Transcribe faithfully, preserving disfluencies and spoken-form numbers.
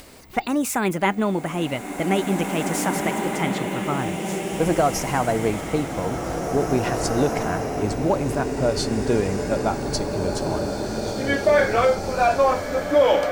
for any signs of abnormal behaviour that may indicate a suspect's potential for violence. With regards to how they read people, what we have to look at is what is that person doing at that particular time. Give me a favour, though, put that knife on the floor.